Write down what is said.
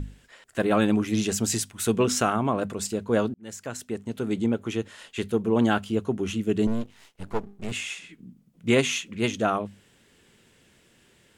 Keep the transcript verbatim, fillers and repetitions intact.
který ale nemůžu říct, že jsem si způsobil sám, ale prostě jako já dneska zpětně to vidím, jako že, že to bylo nějaké jako boží vedení, jako běž, běž, běž dál.